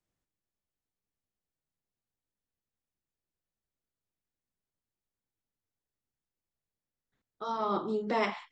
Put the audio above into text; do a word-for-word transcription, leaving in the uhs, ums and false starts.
哦，明白。